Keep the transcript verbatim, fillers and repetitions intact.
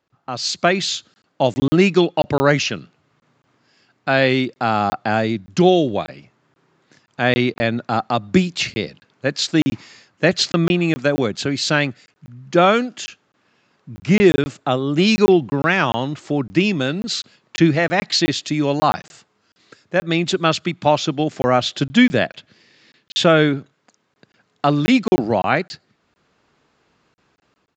a space of legal operation, a, uh, a doorway, a, an, a, a beachhead. That's the, that's the meaning of that word. So he's saying, don't give a legal ground for demons to have access to your life. That means it must be possible for us to do that. So a legal right